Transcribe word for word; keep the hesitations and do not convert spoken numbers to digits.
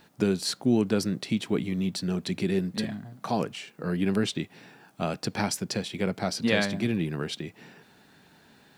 the school doesn't teach what you need to know to get into yeah. college or university. Uh, to pass the test, you got to pass the yeah, test yeah. to get into university.